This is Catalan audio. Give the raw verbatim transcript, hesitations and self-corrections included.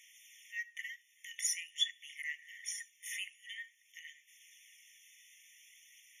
L'altre dels seus epigrames figura en